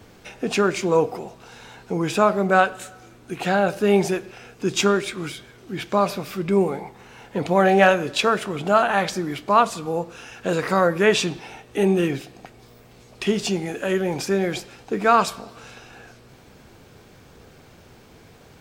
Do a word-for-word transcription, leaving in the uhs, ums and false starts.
The church local. And we were talking about the kind of things that the church was responsible for doing, and pointing out that the church was not actually responsible as a congregation in the teaching alien sinners the gospel.